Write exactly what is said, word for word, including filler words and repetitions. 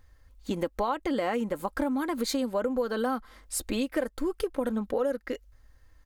இந்த பாட்டுல இந்த வக்ரமான விஷயம் வரும்போதெல்லாம் ஸ்பீக்கரை தூக்கி போடணும் போல இருக்கு.